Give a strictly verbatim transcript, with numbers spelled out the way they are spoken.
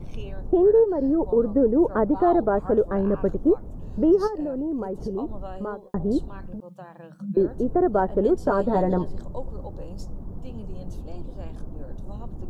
హిందీ మరియు ఉర్దూలు అధికార భాషలు అయినప్పటికీ బీహార్లోని మైథిలి, మాగహి, ఇతర భాషలు సాధారణం.